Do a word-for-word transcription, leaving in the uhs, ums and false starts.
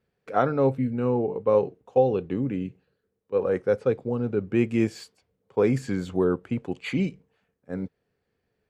I don't know if you know about Call of Duty, but like that's like one of the biggest places where people cheat. And